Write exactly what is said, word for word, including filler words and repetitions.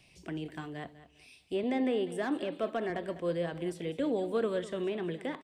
பண்ணியிருக்காங்க. எந்தெந்த எக்ஸாம் எப்பப்போ நடக்க போகுது அப்படின்னு சொல்லிட்டு ஒவ்வொரு வருஷமுமே நம்மளுக்கு